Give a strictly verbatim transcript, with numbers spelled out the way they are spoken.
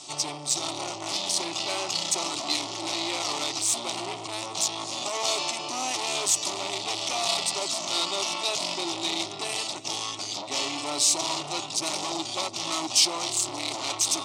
Atoms of a massive mental nuclear experiment. Our occupiers pray to gods that none of them believed in. Gave us all the devil, but no choice, we had to